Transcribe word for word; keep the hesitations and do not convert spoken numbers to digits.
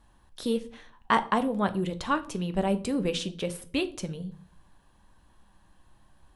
Keith, I, I don't want you to talk to me, but I do wish you'd just speak to me.